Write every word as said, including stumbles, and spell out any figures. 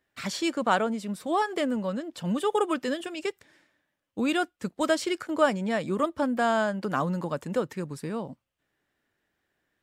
다시 그 발언이 지금 소환되는 거는 정무적으로 볼 때는 좀 이게 오히려 득보다 실이 큰 거 아니냐 이런 판단도 나오는 것 같은데 어떻게 보세요?